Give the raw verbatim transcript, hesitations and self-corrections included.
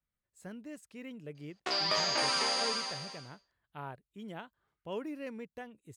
ᱥᱟᱸᱫᱮᱥ ᱠᱤᱨᱤᱧ ᱞᱟᱹᱜᱤᱫ ᱤᱧ ᱴᱷᱮᱱ ᱡᱚᱛᱷᱟᱛ ᱠᱟᱹᱣᱰᱤ ᱛᱟᱦᱮᱸ ᱠᱟᱱᱟ ᱟᱨ ᱤᱧᱟᱹᱜ ᱯᱟᱣᱲᱤ ᱨᱮ ᱢᱤᱫᱴᱟᱝ